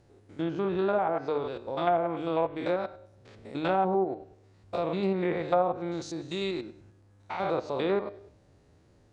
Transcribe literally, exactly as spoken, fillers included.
بوجود الله عز وجل، وما يعلم جنود ربك إلا هو. ترميهم بحجارة من سجيل، عدد صغير